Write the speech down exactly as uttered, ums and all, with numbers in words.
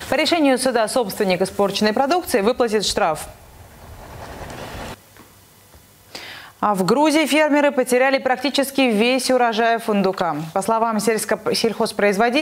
По решению суда собственник испорченной продукции выплатит штраф. А в Грузии фермеры потеряли практически весь урожай фундука. По словам сельхозпроизводителей,